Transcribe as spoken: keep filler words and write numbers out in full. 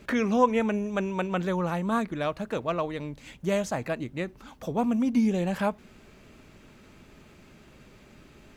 คือโลกนี้มันมันมันมันเลวร้ายมากอยู่แล้วถ้าเกิดว่าเรายังแย่ใส่กันอีกเนี่ยผมว่ามันไม่ดีเลยนะครับ